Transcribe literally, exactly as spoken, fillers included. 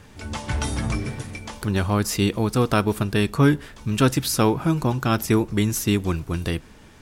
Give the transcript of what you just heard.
今日開始，澳洲大部分地區唔再接受香港駕照免試換本地